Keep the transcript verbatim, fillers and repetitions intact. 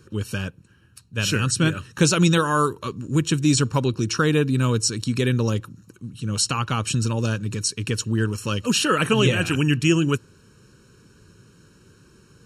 with that that sure, announcement. Because, yeah. I mean, there are uh, – which of these are publicly traded? You know, it's like you get into like, you know, stock options and all that, and it gets it gets weird with like – Oh, sure. I can only yeah. imagine when you're dealing with